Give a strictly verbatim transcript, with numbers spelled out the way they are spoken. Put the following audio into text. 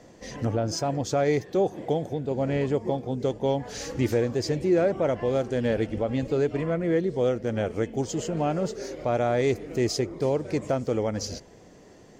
Nos lanzamos a esto conjunto con ellos, conjunto con diferentes entidades para poder tener equipamiento de primer nivel y poder tener recursos humanos para este sector que tanto lo va a necesitar.